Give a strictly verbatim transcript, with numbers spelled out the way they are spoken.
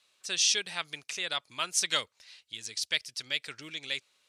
should have been cleared up months ago. He is expected to make a ruling later